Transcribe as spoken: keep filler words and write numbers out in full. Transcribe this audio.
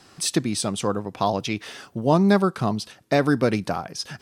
to be some sort of apology. One never comes. Everybody dies.